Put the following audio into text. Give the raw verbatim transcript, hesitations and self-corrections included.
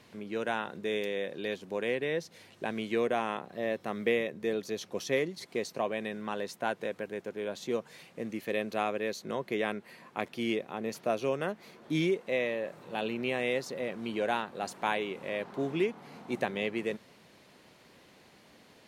millora de les voreres, la millora eh, també dels escocells que es troben en mal estat eh, per deterioració en diferents arbres no, que hi ha aquí en aquesta zona i eh, la línia és eh, millorar l'espai eh, públic i també, evidentment,